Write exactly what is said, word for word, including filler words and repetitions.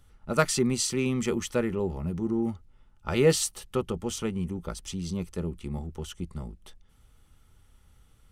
A tak si myslím, že už tady dlouho nebudu a jest toto poslední důkaz přízně, kterou ti mohu poskytnout.